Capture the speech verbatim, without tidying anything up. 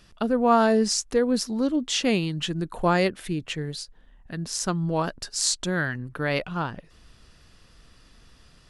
Otherwise, there was little change in the quiet features and somewhat stern gray eyes.